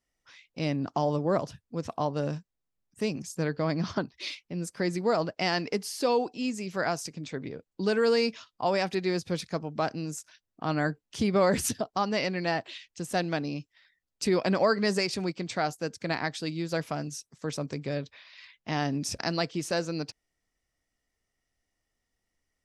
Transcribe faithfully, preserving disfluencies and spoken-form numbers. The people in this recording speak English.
in all the world with all the things that are going on in this crazy world. And it's so easy for us to contribute. Literally, all we have to do is push a couple buttons on our keyboards on the internet to send money to an organization we can trust that's going to actually use our funds for something good. And, and like he says in the